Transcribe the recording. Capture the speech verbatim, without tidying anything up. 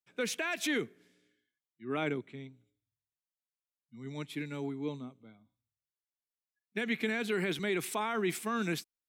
The statue. You're right, O king. And we want you to know we will not bow. Nebuchadnezzar has made a fiery furnace